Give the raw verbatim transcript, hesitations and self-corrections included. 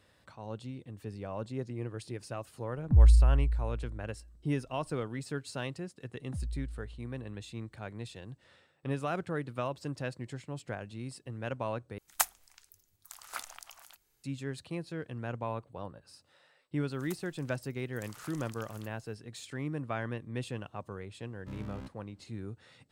Ecology and Physiology at the University of South Florida, Morsani College of Medicine. He is also a research scientist at the Institute for Human and Machine Cognition, and his laboratory develops and tests nutritional strategies in metabolic-based seizures, cancer, and metabolic wellness. He was a research investigator and crew member on NASA's Extreme Environment Mission Operation, or NEMO twenty-two,